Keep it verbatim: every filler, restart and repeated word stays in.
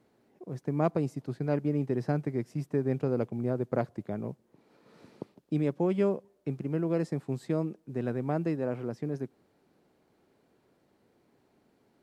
este mapa institucional bien interesante que existe dentro de la comunidad de práctica, ¿no? Y mi apoyo, en primer lugar, es en función de la demanda y de las relaciones de